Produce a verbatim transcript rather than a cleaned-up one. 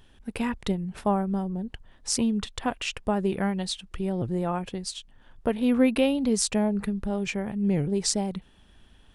The captain, for a moment, seemed touched by the earnest appeal of the artist, but he regained his stern composure and merely said,